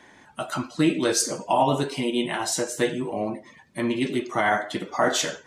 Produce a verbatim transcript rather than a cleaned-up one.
a complete list of all of the Canadian assets that you own immediately prior to departure.